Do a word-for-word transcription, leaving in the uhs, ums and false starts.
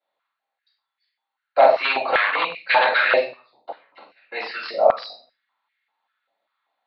Passiu crònic que requereix un suport dels serveis socials.